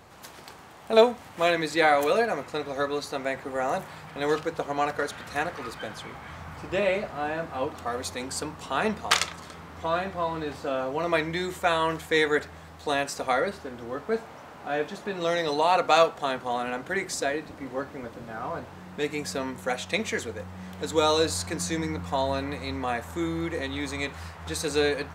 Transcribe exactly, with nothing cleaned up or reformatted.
Hello, my name is Yarrow Willard. I'm a clinical herbalist on Vancouver Island, and I work with the Harmonic Arts Botanical Dispensary. Today I am out harvesting some pine pollen. Pine pollen is uh, one of my newfound favorite plants to harvest and to work with. I have just been learning a lot about pine pollen, and I'm pretty excited to be working with it now and making some fresh tinctures with it, as well as consuming the pollen in my food and using it just as a,